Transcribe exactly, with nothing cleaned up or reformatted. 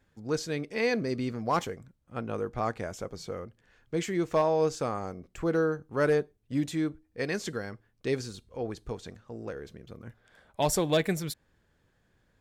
listening and maybe even watching another podcast episode. Make sure you follow us on Twitter, Reddit, YouTube, and Instagram. Davis is always posting hilarious memes on there. Also, like and subscribe.